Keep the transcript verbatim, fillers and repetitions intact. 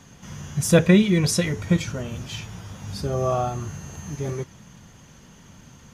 In step eight, you're going to set your pitch range. So um, again,